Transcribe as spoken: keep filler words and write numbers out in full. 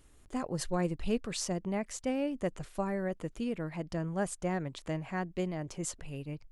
That was why the paper said next day that the fire at the theater had done less damage than had been anticipated.